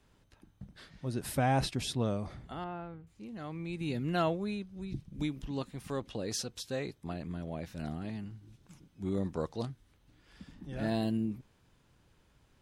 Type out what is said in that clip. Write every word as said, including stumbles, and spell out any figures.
Was it fast or slow? Uh, you know, medium. No, we we we were looking for a place upstate, my my wife and I, and we were in Brooklyn. Yeah. And